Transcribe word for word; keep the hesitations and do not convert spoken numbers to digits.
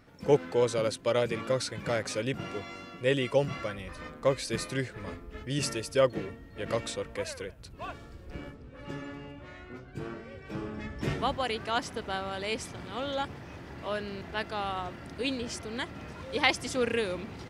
Kokku osales paraadil kakskümmend kaheksa lippu, neli kompaniid, kaksteist rühma, viisteist jagu ja kaks orkestrit. Vabariigi aastapäeval eestlane olla on väga õnnistunne ja hästi suur rõõm.